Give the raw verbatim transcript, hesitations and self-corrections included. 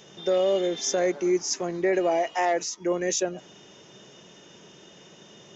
The website is funded by ads, donations,